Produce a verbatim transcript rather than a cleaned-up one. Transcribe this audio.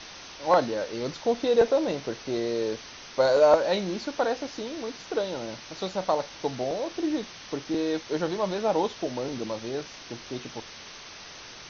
Olha, eu desconfiaria também, porque a, a início parece assim muito estranho, né? Mas se você fala que ficou bom, eu acredito. Porque eu já vi uma vez arroz com manga, uma vez, que eu fiquei tipo,